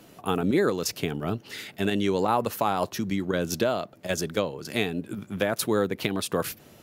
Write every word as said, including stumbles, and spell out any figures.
on a mirrorless camera, and then you allow the file to be resed up as it goes. And that's where the Camera Store